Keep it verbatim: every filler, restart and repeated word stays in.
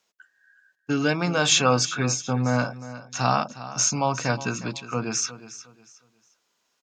The lamina shows chrystomata, small cavities which produce.